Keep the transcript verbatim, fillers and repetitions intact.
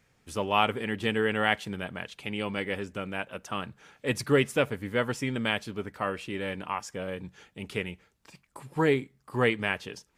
There's a lot of intergender interaction in that match. Kenny Omega has done that a ton. It's great stuff. If you've ever seen the matches with Hikaru Shida and Asuka and, and Kenny, great, great matches.